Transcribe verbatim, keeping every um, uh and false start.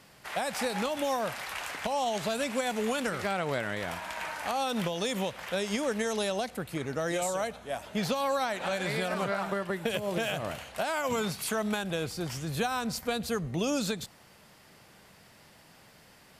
That's it. No more calls. I think we have a winner. We got a winner, yeah. Unbelievable. Uh, you were nearly electrocuted. Are you yes, all right? Sir. Yeah. He's all right, ladies and gentlemen. We're being told he's all right. That was tremendous. It's the John Spencer Blues Experience.